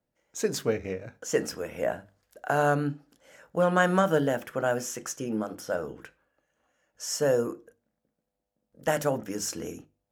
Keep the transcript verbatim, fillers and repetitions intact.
Since we're here. Since we're here. Um, well, my mother left when I was sixteen months old. So that obviously